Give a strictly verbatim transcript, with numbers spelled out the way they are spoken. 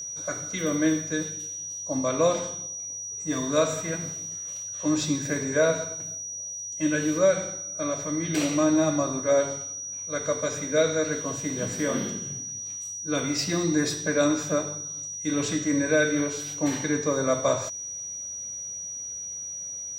activamente, con valor y audacia, con sinceridad, en ayudar a la familia humana a madurar la capacidad de reconciliación, la visión de esperanza y los itinerarios concretos de la paz.